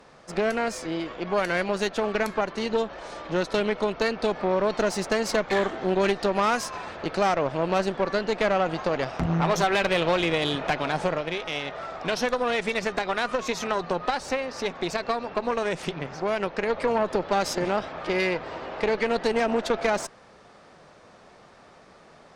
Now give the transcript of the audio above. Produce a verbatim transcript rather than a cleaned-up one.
Ganas y, y bueno, hemos hecho un gran partido. Yo estoy muy contento por otra asistencia, por un golito más y claro, lo más importante que era la victoria. Vamos a hablar del gol y del taconazo, Rodri. Eh, no sé cómo lo defines el taconazo, si es un autopase, si es pisar, ¿cómo, cómo lo defines? Bueno, creo que un autopase, ¿no? Que creo que no tenía mucho que hacer.